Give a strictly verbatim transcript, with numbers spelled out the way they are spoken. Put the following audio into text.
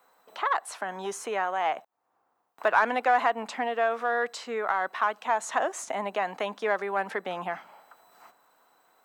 Katz from U C L A. But I'm going to go ahead and turn it over to our podcast host. And again, thank you everyone for being here.